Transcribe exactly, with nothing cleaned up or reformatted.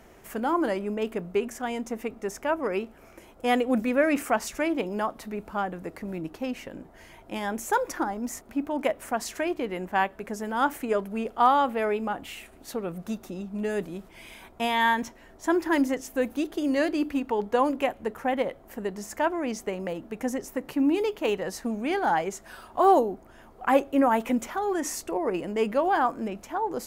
phenomena. You make a big scientific discovery, and it would be very frustrating not to be part of the communication. And sometimes people get frustrated, in fact, because in our field we are very much sort of geeky, nerdy, and sometimes it's the geeky, nerdy people don't get the credit for the discoveries they make, because it's the communicators who realize, oh, I, you know, I can tell this story, and they go out and they tell the